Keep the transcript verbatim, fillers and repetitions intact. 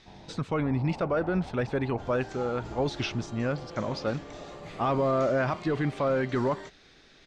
nächsten Folgen, wenn ich nicht dabei bin. Vielleicht werde ich auch bald äh, rausgeschmissen hier, das kann auch sein. Aber äh, habt ihr auf jeden Fall gerockt.